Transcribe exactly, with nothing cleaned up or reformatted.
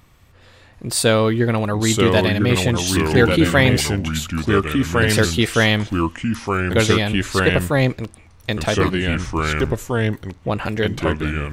And so you're going to want to redo so that animation, just clear keyframes, clear keyframe, insert keyframe, clear keyframe, go to the end, skip a frame, and, and type it in. Skip a frame, and one hundred. And type it in.